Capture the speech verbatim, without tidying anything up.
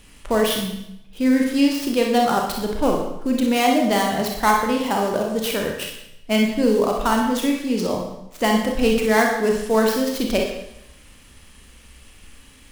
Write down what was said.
portion. He refused to give them up to the Pope, who demanded them as property held of the Church, and who, upon his refusal, sent the Patriarch with forces to take